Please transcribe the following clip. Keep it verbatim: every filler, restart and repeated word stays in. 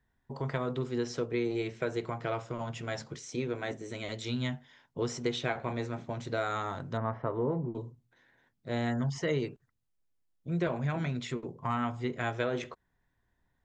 com aquela dúvida sobre fazer com aquela fonte mais cursiva, mais desenhadinha, ou se deixar com a mesma fonte da, da nossa logo, é, não sei. Então, realmente, o- a, ve- a vela de